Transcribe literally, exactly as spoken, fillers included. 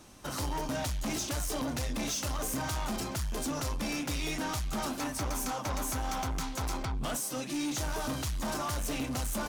خوبه هیچ کس رو نمیشناسم، تو رو میبینم قلب تو سواسم، مست و گیجم من از این وسط